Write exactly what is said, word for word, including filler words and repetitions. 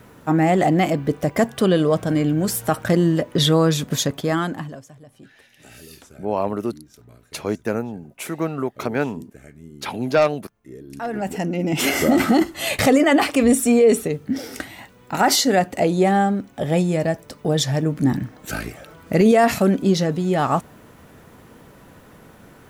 عمال النائب بالتكتل الوطني المستقل جورج بوشكيان، أهلا وسهلا فيك. 뭐 아무래도 저희 때는 출근룩하면 정장 أول ما تهنيني خلينا نحكي بالسياسة. عشرة أيام غيرت وجه لبنان. صحيح. رياح إيجابية عطفة